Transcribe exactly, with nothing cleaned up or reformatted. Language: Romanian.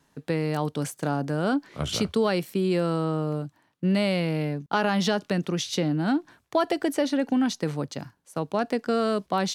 pe autostradă. Așa. Și tu ai fi uh, nearanjat pentru scenă, poate că ți-aș recunoaște vocea. Sau poate că aș